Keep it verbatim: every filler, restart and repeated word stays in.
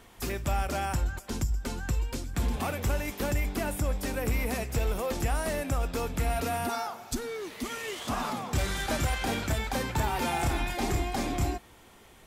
बारह और खड़ी खड़ी क्या सोच रही है, चल हो जाए नौ दो ग्यारह।